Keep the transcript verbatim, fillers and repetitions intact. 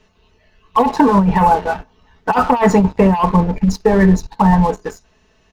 Ultimately, however, the uprising failed when the conspirators' plan was discovered.